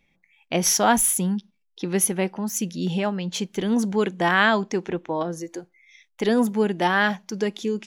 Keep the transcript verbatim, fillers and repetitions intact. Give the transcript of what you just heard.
É só assim que você vai conseguir realmente transbordar o teu propósito, transbordar tudo aquilo que